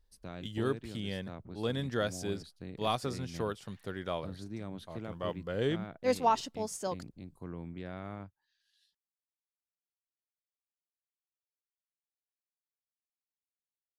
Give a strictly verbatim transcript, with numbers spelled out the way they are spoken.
European linen dresses, blouses and shorts from thirty dollars. Talking about, babe. There's washable silk. En Colombia.